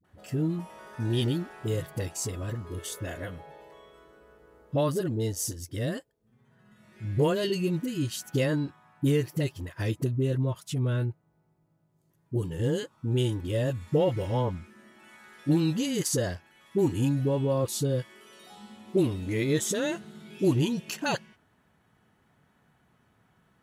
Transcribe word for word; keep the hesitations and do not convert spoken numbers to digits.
Kun mening ertaksevar do'stlarim. Hozir men sizga bolaligimda eshitgan ertakni aytib bermoqchiman. Uni menga bobom, unga esa uning bobosi, unga esa uning kat